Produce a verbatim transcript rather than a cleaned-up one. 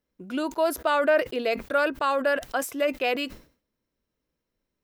glucose powder Electral powder असले carry